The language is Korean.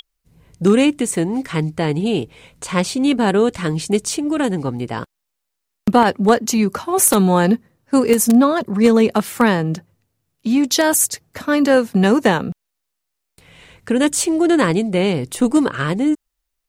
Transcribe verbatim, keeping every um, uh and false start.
노래의 뜻은 간단히 자신이 바로 당신의 친구라는 겁니다. But what do you call someone who is not really a friend? You just kind of know them. 그러나 친구는 아닌데 조금 아는